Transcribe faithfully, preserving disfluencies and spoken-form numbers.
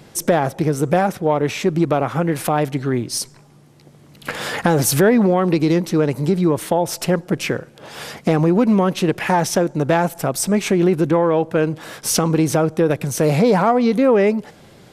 bath because the bath water should be about one hundred five degrees. And it's very warm to get into, and it can give you a false temperature. And we wouldn't want you to pass out in the bathtub, so make sure you leave the door open. Somebody's out there that can say, hey, how are you doing?